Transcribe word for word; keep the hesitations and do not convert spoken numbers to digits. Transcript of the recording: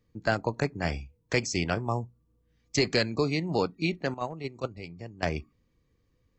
Ta có cách này. Cách gì nói mau? Chỉ cần cô hiến một ít máu lên con hình nhân này